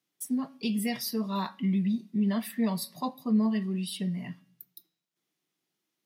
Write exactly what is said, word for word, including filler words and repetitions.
L'islam exercera, lui, une influence proprement révolutionnaire.